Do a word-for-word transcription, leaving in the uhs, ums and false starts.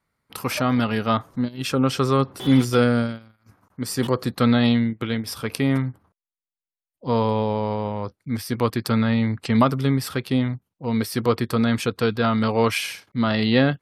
תחושה מרירה מ-אי שלוש הזאת, אם זה מסיבות עיתונאים בלי משחקים, או מסיבות עיתונאים כמעט בלי משחקים, או מסיבות עיתונאים שאתה יודע מראש מה יהיה.